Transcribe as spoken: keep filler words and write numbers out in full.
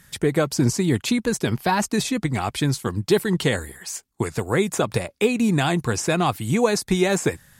pickups and see your cheapest and fastest shipping options from different carriers. With rates up to eighty-nine percent off U S P S and